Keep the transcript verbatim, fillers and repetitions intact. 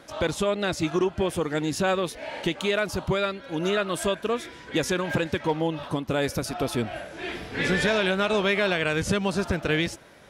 personas y grupos organizados que quieran se puedan unir a nosotros y hacer un frente común contra esta situación. Licenciado Leonardo Vega, le agradecemos esta entrevista.